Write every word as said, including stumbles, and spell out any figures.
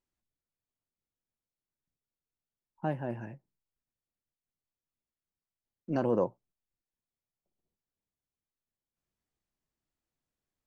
はいはいはい。なるほど。